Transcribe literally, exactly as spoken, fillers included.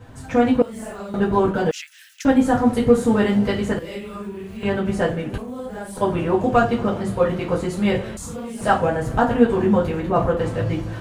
ჩვენი ქვეყნის საკანონმდებლო ორგანოში ჩვენი სახელმწიფო სუვერენიტეტისა და ტერიტორიული მთლიანობისადმი მოწყობილი ოკუპანტი ქვეყნის პოლიტიკოსის მიერ წაყვანას პატრიოტული მოტივით ვაპროტესტებდით.